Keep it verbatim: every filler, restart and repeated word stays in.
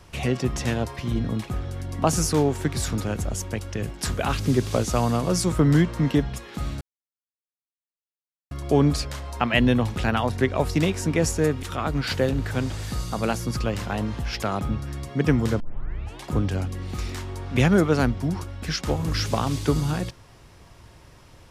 Kältetherapien und was es so für Gesundheitsaspekte zu beachten gibt bei Sauna, was es so für Mythen gibt. Und am Ende noch ein kleiner Ausblick auf die nächsten Gäste, die Fragen stellen könnt. Aber lasst uns gleich rein starten mit dem wunderbaren Gunther. Wir haben ja über sein Buch gesprochen, Schwarmdummheit.